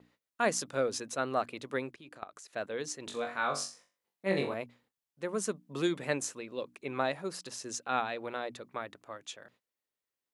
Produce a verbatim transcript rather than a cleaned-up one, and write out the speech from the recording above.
I suppose it's unlucky to bring peacock's feathers into a house. Anyway, there was a blue pencil-y look in my hostess's eye when I took my departure.